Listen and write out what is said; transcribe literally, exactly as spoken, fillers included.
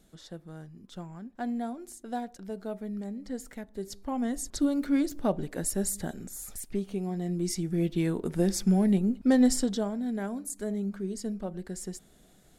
Siobhan John, announced that the government has kept its promise to increase public assistance. Speaking on N B C Radio this morning, Minister John announced an increase in public assistance